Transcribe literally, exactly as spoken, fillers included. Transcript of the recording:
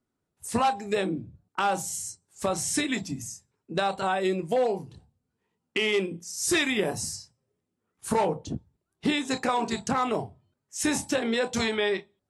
flag them as facilities that are involved in serious fraud. Hizi county tano, system yetu ime